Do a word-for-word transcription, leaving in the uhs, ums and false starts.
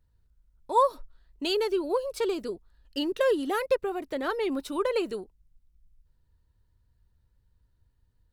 ఓహ్, నేనది ఊహించలేదు. ఇంట్లో ఇలాంటి ప్రవర్తన మేము చూడలేదు.